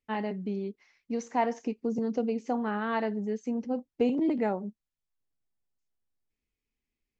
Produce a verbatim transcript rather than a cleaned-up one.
árabe, e os caras que cozinham também são árabes, assim, então é bem legal.